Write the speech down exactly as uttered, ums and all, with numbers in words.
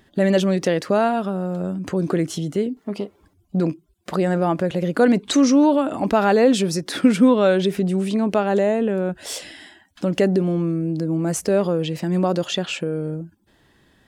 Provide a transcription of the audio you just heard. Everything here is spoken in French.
l'aménagement du territoire euh, pour une collectivité. Ok. Donc, pour rien avoir un peu avec l'agricole, mais toujours en parallèle, je faisais toujours, euh, j'ai fait du woofing en parallèle. Euh, dans le cadre de mon, de mon master, euh, j'ai fait un mémoire de recherche euh,